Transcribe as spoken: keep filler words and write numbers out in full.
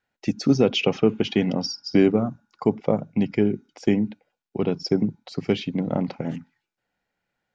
Die Zusatzstoffe bestehen aus Silber, Kupfer, Nickel, Zink oder Zinn zu verschiedenen Anteilen.